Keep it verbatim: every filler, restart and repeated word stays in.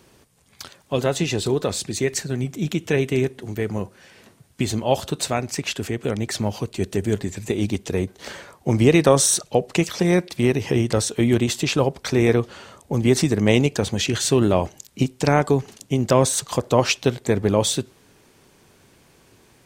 Also es ist ja so, dass es bis jetzt noch nicht eingetragen wird. Und wenn man bis am achtundzwanzigsten Februar nichts machen würde, dann würde der eingetragen. Und wir haben das abgeklärt, wir haben das juristisch abklären und wir sind der Meinung, dass man sich so eintragen in das Kataster der belasteten